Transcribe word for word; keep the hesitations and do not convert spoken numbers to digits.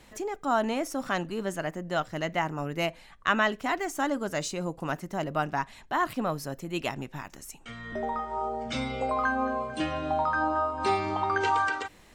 تین قانع سخنگوی وزارت داخله در مورد عملکرد سال گذشته حکومت طالبان و برخی موضوعات دیگر می‌پردازیم.